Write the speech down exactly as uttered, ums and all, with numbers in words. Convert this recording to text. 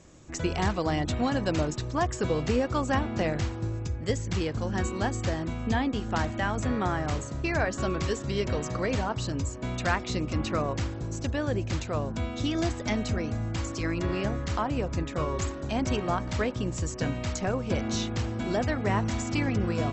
The Avalanche, one of the most flexible vehicles out there. This vehicle has less than ninety-five thousand miles. Here are some of this vehicle's great options: traction control, stability control, keyless entry, steering wheel audio controls, anti-lock braking system, tow hitch, leather-wrapped steering wheel,